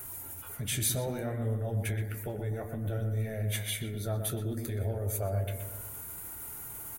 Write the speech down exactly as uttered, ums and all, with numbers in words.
When she saw the unknown object bobbing up and down the edge, she was absolutely horrified.